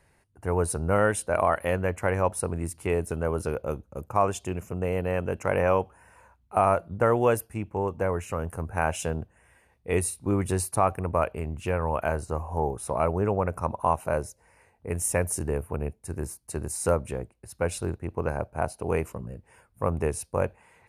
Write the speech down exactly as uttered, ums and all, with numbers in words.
there was a nurse, the R N that tried to help some of these kids, and there was a, a, a college student from the A and M that tried to help. Uh, there was people that were showing compassion. It's, we were just talking about in general as a whole. So I, we don't want to come off as insensitive when it to this to this subject, especially the people that have passed away from it, from this. But